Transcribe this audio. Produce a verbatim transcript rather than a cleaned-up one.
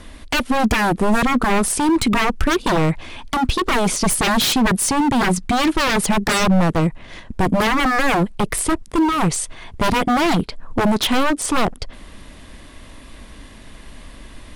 Every day the little girl seemed to grow prettier, and people used to say she would soon be as beautiful as her godmother. But no one knew, except the nurse, that at night, when the child slept,